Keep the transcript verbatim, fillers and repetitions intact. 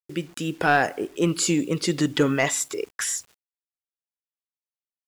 bit deeper into into the domestics.